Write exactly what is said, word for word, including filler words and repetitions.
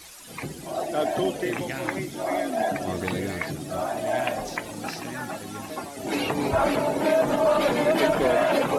A tutti, eleganza. Oh, che eleganza. Eleganza,